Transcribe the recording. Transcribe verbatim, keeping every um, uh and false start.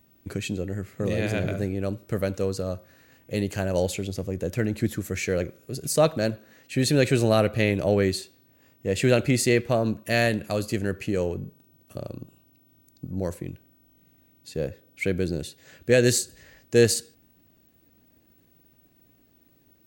cushions under her, her legs yeah. and everything, you know, prevent those uh any kind of ulcers and stuff like that. Turned in Q two for sure. Like it, was, it sucked, man. She just seemed like she was in a lot of pain always. Yeah, she was on P C A pump and I was giving her P O um, morphine. So yeah, straight business. But yeah, this this